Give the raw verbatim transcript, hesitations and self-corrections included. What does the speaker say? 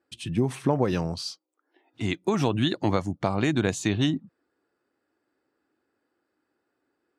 Studio Flamboyance. Et aujourd'hui, on va vous parler de la série